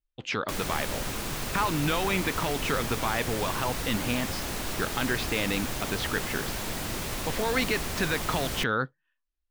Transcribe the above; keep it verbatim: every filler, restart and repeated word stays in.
culture of the Bible. How knowing the culture of the Bible will help enhance your understanding of the scriptures. Before we get to the culture,